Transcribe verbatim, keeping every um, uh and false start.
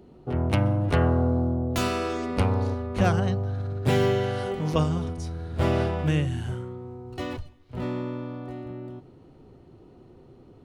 Kein Wort mehr.